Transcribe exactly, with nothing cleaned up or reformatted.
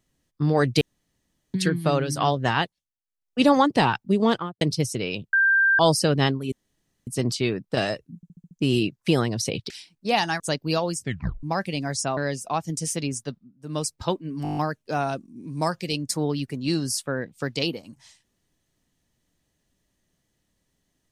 more filtered mm. photos, all of that. We don't want that. We want authenticity. Also then leads into the the feeling of safety. Yeah. And I was like, we always marketing ourselves as authenticity is the, the most potent mark, uh, marketing tool you can use for, for dating.